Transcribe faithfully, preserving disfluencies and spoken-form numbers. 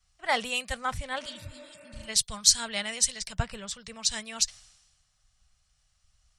el Día Internacional del Juego Responsable. A nadie se le escapa que en los últimos años